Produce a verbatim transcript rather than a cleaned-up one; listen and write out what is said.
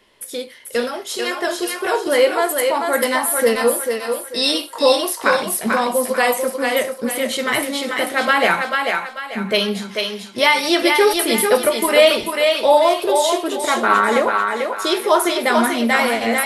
que eu não tinha eu não tantos tinha problemas, problemas com a coordenação, coordenação e com os pais. Então, alguns lugares que eu podia me sentir mais livre para trabalhar. trabalhar. Entende? Entende? E aí, o que, que eu fiz? Eu procurei, eu procurei outros tipos de trabalho que fossem me dar uma renda extra.